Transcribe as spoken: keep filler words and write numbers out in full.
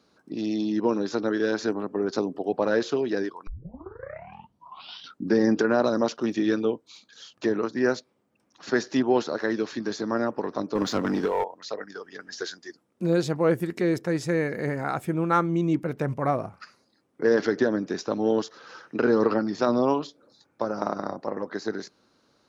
Y bueno, estas navidades hemos aprovechado un poco para eso, ya digo, de entrenar, además coincidiendo que los días festivos ha caído fin de semana, por lo tanto nos ha venido, nos ha venido bien en este sentido. Se puede decir que estáis eh, haciendo una mini pretemporada. Eh, efectivamente, estamos reorganizándonos para, para lo que es el